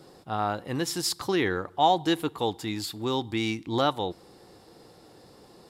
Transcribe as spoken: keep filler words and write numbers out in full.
uh, and this is clear, all difficulties will be leveled.